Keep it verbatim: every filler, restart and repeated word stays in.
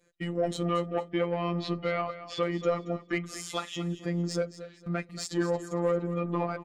You want to know what the alarm's about, so you don't want big flashing things that make you steer off the road in the night.